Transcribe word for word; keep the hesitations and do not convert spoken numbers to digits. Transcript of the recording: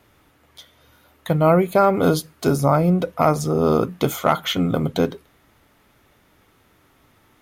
CanariCam is designed as a diffraction-limited